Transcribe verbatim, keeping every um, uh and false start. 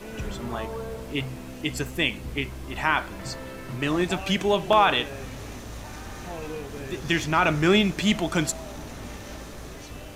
I'm like, it it's a thing. It it happens. Millions of people have bought it. There's not a million people cons